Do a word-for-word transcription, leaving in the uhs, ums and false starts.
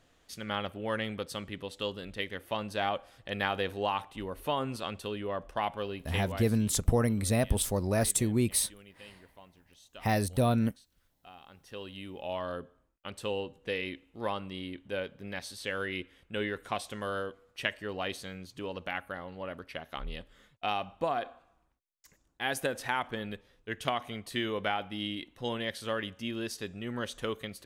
amount of warning, but some people still didn't take their funds out, and now they've locked your funds until you are properly K Y C. Have given supporting examples for the last two weeks. Do anything, your funds are just stuck has done uh, until you are until they run the, the the necessary know your customer, check your license, do all the background whatever check on you. Uh, but as that's happened, they're talking too about the Poloniex has already delisted numerous tokens to